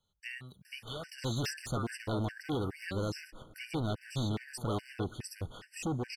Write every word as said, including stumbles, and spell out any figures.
Я собой алматывал, город, и на общество. Чтобы